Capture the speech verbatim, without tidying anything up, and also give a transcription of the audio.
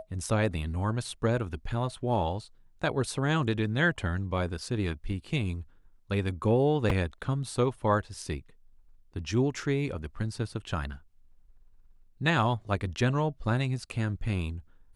Inside the enormous spread of the palace walls, that were surrounded in their turn by the city of Peking, lay the goal they had come so far to seek, the jewel tree of the Princess of China. Now, like a general planning his campaign,